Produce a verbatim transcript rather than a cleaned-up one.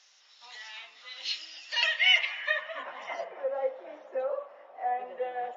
And I think so. And uh,